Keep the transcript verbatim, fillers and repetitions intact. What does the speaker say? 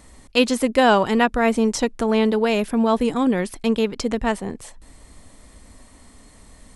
Ages ago, an uprising took the land away from wealthy owners and gave it to the peasants.